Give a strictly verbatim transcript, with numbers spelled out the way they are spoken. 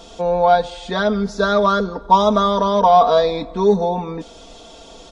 والشمس والقمر رأيتهم